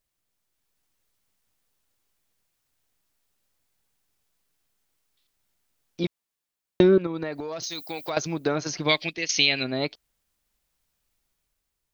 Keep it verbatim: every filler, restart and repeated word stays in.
E no negócio com, com as mudanças que vão acontecendo, né?